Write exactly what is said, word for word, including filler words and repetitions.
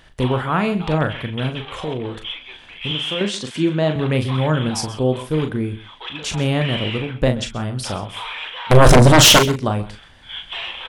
They were high and dark and rather cold. In the first, a few men were making ornaments of gold filigree, each man at a little bench by himself, and with a little shaded light.